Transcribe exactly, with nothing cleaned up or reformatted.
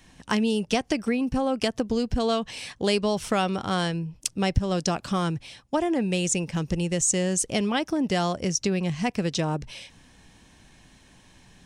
I mean, get the green pillow, get the blue pillow label from um, my pillow dot com. What an amazing company this is. And Mike Lindell is doing a heck of a job.